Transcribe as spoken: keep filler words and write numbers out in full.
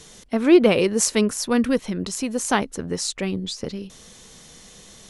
Every day the Sphinx went with him to see the sights of this strange city.